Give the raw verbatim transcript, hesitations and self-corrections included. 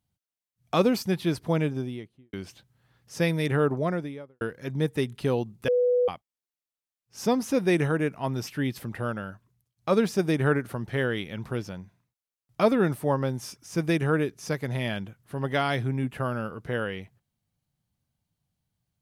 Other snitches pointed to the accused, saying they'd heard one or the other admit they'd killed that cop. Some said they'd heard it on the streets from Turner. Others said they'd heard it from Perry in prison. Other informants said they'd heard it secondhand from a guy who knew Turner or Perry.